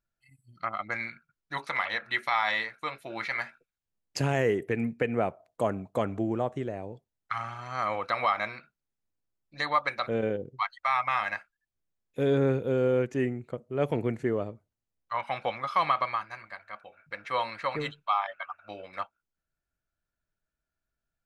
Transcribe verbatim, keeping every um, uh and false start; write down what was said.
อ่าเป็นยุคสมัยดีฟาเฟื่องฟูใช่ไหมใช่เป็นเป็นแบบก่อนก่อนบูรอบที่แล้วอ่าโอ้จังหวะนั้นเรียกว่าเป็นตำเอจังหวะอที่บ้ามากนะเออเออจริงแล้วของคุณฟิลอะครับของของผมก็เข้ามาประมาณนั้นเหมือนกันครับผมเป็นช่วงช่วงช่วงที่ดีฟากำลังบูมเนาะ